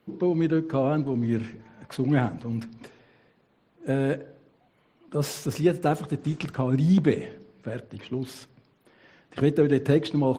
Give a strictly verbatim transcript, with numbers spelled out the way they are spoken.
wo wir dort hatten, wo wir gesungen haben. Und, äh, das, das Lied hat einfach den Titel gehabt, Liebe. Fertig, Schluss. Ich werde euch den Text nochmal